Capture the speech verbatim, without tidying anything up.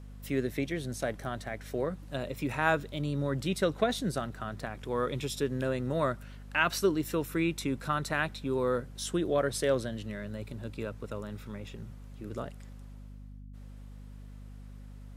a few of the features inside Contact four. Uh, if you have any more detailed questions on Contact or are interested in knowing more, absolutely feel free to contact your Sweetwater sales engineer and they can hook you up with all the information you would like.